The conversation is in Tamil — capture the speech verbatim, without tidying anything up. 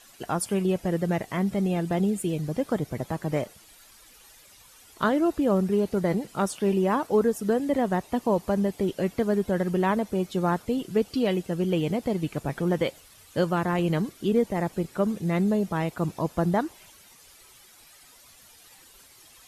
ஆஸ்திரேலிய பிரதமர் ஆந்தனி அல்பனீசி என்பது குறிப்பிடத்தக்கது. ஐரோப்பிய ஒன்றியத்துடன் ஆஸ்திரேலியா ஒரு சுதந்திர வர்த்தக ஒப்பந்தத்தை எட்டுவது தொடர்பிலான பேச்சுவார்த்தை வெற்றியளிக்கவில்லை என தெரிவிக்கப்பட்டுள்ளது. எவ்வாறாயினும் இரு தரப்பிற்கும் நன்மை பயக்கும் ஒப்பந்தம்